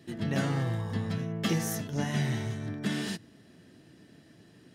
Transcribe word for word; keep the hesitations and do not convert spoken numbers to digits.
No, it's a plan.